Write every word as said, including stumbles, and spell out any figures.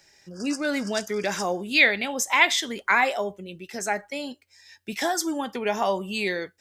We really went through the whole year, and it was actually eye-opening because I think because we went through the whole year,